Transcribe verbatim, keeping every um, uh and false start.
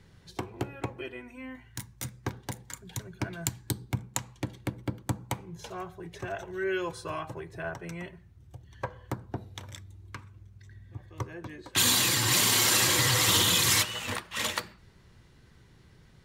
Just a little bit in here. I'm just gonna kind of softly tap, real softly tapping it. Off those edges.